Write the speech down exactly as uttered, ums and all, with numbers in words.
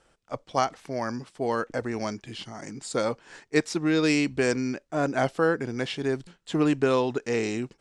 a platform for everyone to shine. So it's really been an effort, an initiative to really build a